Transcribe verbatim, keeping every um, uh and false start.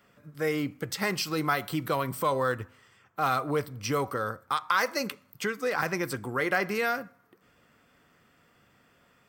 they potentially might keep going forward uh, with Joker. I, I think, truthfully, I think it's a great idea.